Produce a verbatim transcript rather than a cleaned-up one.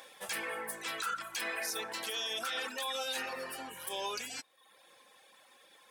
Sé que no debo